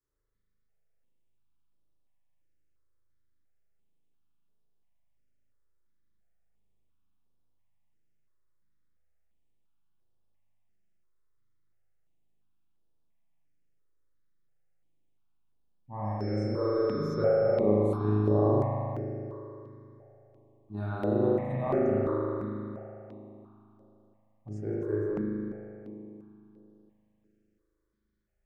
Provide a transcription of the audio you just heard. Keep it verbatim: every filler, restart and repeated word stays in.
Ah, beleza, dá tudo certo pra você e tal. E aí vai continuar tudo, com certeza.